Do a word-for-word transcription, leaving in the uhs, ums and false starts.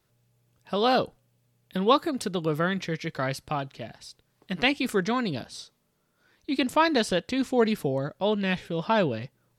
Hello, and welcome to the Laverne Church of Christ podcast, and thank you for joining us. You can find us at two forty-four Old Nashville Highway,